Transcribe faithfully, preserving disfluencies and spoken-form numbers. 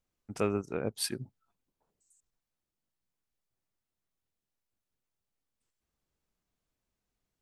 Estás a dizer, é possível.